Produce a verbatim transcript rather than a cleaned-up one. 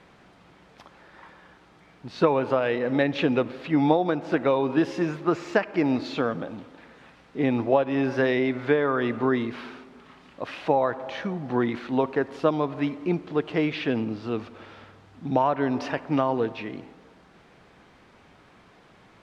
So as I mentioned a few moments ago, this is the second sermon in what is a very brief, a far too brief look at some of the implications of modern technology.